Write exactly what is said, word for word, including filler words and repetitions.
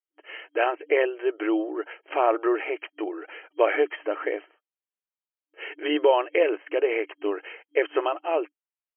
där hans äldre bror, farbror Hector, var högsta chef. Vi barn älskade Hector eftersom han alltid